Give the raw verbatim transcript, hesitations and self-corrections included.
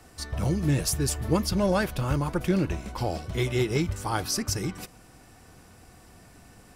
Don't miss this once-in-a-lifetime opportunity. Call eight eight eight, five six eight,